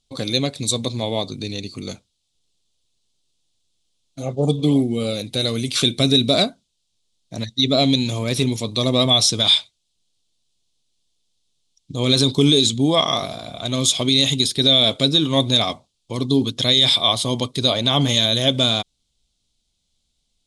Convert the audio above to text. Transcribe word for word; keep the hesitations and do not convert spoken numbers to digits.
اكلمك نظبط مع بعض الدنيا دي كلها. انا برضو آه، انت لو ليك في البادل بقى، انا دي بقى من هواياتي المفضله بقى مع السباحه. اللي هو لازم كل اسبوع آه، انا واصحابي نحجز كده بادل ونقعد نلعب، برضو بتريح اعصابك كده. اي نعم هي لعبه